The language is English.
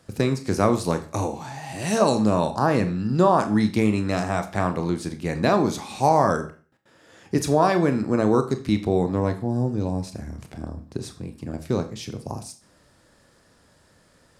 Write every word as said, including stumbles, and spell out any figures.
things, because I was like, oh, hell no, I am not regaining that half pound to lose it again. That was hard. It's why when, when I work with people and they're like, well, I only lost a half pound this week. You know, I feel like I should have lost